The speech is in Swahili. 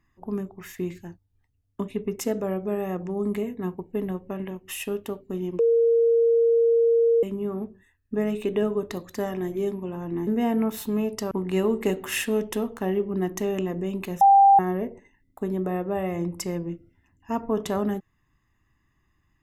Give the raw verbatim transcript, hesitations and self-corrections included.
kumi kufika. Ukipitia barabara ya Bunge na kupenda upande wa kushoto kwenye menu, mbele kidogo utakutana na jengo la wananchi. Tembea nusu mita ugeuke kushoto karibu na tawi la benki ya Sare kwenye barabara ya Entebbe. Hapo utaona